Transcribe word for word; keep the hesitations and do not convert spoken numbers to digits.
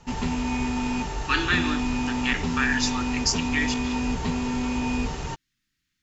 One by one, the campfires will extinguish.